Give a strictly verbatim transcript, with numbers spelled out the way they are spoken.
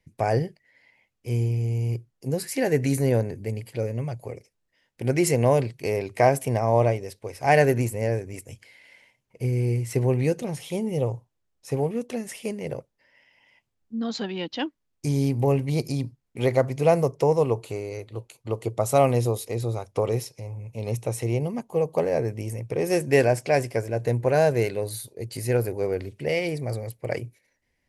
Pal. Eh, no sé si era de Disney o de Nickelodeon, no me acuerdo. Pero dice, ¿no? El, el casting ahora y después. Ah, era de Disney, era de Disney. Eh, se volvió transgénero. Se volvió transgénero. No sabía, cha. Y volví, y recapitulando todo lo que, lo que, lo que pasaron esos, esos actores en, en esta serie, no me acuerdo cuál era de Disney, pero es de, de las clásicas, de la temporada de los hechiceros de Waverly Place, más o menos por ahí.